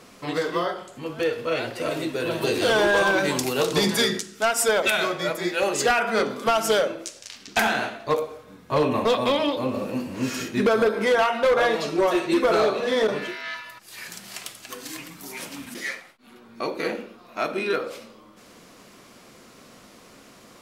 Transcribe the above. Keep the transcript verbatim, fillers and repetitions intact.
I'm a bet, buddy. I'm a bet, buddy. Tell you better bet. D T. Not Seth. Go D T. Scotty Pippen. Not Seth. Oh. Hold on. Hold on. You better look again. I know that ain't you, bro. You better look again. Okay. I'll beat up.